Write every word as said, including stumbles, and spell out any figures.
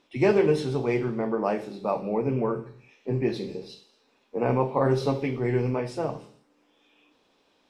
Togetherness is a way to remember life is about more than work and busyness, and I'm a part of something greater than myself.